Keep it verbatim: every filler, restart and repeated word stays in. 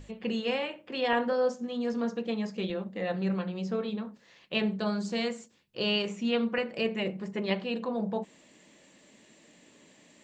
Crié criando dos niños más pequeños que yo, que eran mi hermano y mi sobrino. Entonces, eh, siempre eh, te- pues tenía que ir como un poco